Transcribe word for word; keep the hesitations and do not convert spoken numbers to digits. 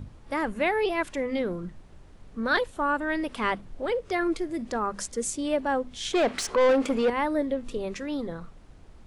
That very afternoon, my father and the cat went down to the docks to see about ships going to the island of Tangerino.